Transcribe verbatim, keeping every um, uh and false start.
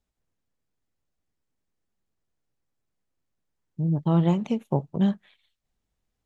Nhưng mà thôi ráng thuyết phục nó.